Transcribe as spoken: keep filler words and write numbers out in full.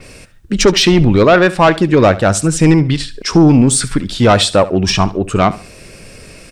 Birçok şeyi buluyorlar ve fark ediyorlar ki aslında senin bir çoğunluğu sıfır iki yaşta oluşan, oturan